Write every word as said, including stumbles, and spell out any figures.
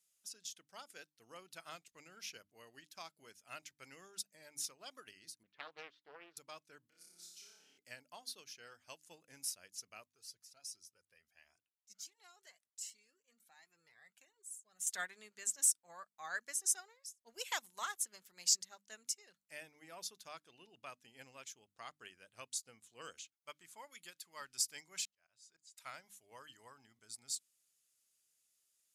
Message to Profit, the road to entrepreneurship, where we talk with entrepreneurs and celebrities. We tell their stories about their business journey and also share helpful insights about the successes that they've had. Did you know that two in five Americans want to start a new business or are business owners? Well, we have lots of information to help them too. And we also talk a little about the intellectual property that helps them flourish. But before we get to our distinguished guests, it's time for your new business.